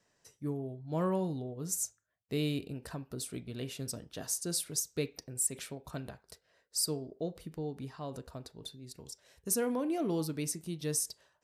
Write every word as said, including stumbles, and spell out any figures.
Your moral laws, they encompass regulations on justice, respect, and sexual conduct. So all people will be held accountable to these laws. The ceremonial laws are basically just